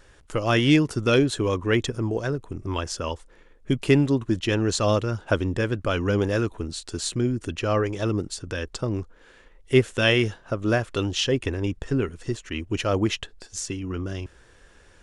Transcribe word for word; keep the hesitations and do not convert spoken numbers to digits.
For I yield to those who are greater and more eloquent than myself, who, kindled with generous ardour, have endeavoured by Roman eloquence to smooth the jarring elements of their tongue, if they have left unshaken any pillar of history which I wished to see remain.